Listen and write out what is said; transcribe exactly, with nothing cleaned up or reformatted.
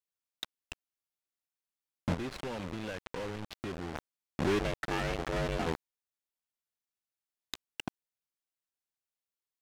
This one be like orange table. Wait,